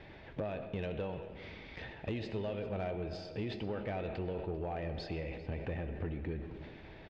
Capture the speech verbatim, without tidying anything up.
But, you know, don't, I used to love it when I was, I used to work out at the local Y M C A. Like, they had a pretty good